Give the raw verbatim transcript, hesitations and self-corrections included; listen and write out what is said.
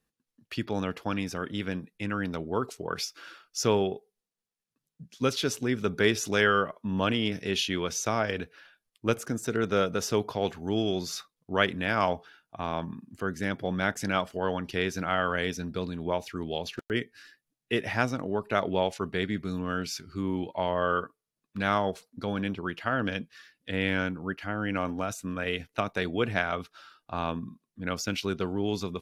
people in their twenties are even entering the workforce. So let's just leave the base layer money issue aside. Let's consider the, the so-called rules right now. Um, for example, maxing out four oh one k's and I R As and building wealth through Wall Street. It hasn't worked out well for baby boomers who are now going into retirement and retiring on less than they thought they would have. Um, you know, essentially the rules of the